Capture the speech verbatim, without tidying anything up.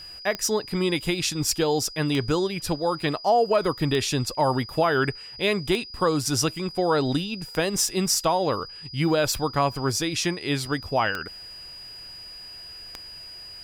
Excellent communication skills and the ability to work in all weather conditions are required, and Gate Pros is looking for a lead fence installer. U S work authorization is required.